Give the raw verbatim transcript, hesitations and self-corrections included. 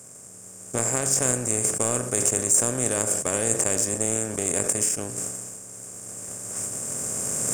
و هر چند یک بار به کلیسا می‌رفت برای تجدید این بیعت شوم.